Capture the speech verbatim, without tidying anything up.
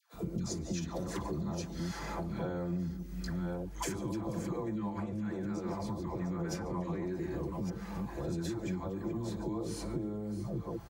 das nicht stattgefunden hat. Ähm, ich versuche irgendwie noch hinterher, also das muss man auch lieber besser noch regeln. Also es ist wirklich heute Übungskurs. Äh,